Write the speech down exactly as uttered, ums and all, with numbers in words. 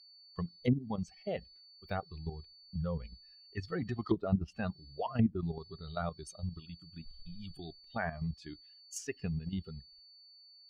from anyone's head without the Lord knowing. It's very difficult to understand why the Lord would allow this unbelievably evil plan to sicken and even